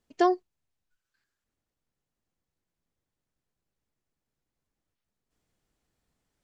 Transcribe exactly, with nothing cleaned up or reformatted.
¿Tú?